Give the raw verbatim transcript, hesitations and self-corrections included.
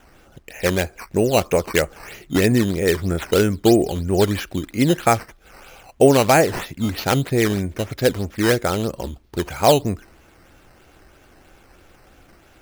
Hanna Noradottir, i anledning af, at hun har skrevet en bog om nordisk gudiindekraft, og undervejs i samtalen, der fortalte hun flere gange om Britta Haugen,